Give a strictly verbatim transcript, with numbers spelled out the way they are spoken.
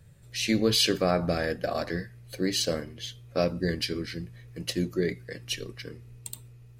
She was survived by a daughter, three sons, five grandchildren, and two great-grandchildren.